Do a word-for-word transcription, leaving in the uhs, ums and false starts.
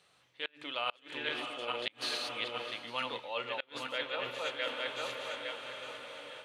Here it will ask you to four things. You want to all documents back up, back up, back up.